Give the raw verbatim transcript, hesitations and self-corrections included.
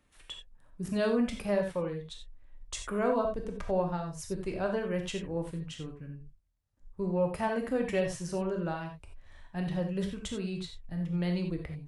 with no one to care for it, to grow up at the poorhouse with the other wretched orphan children, who wore calico dresses all alike and had little to eat and many whippings.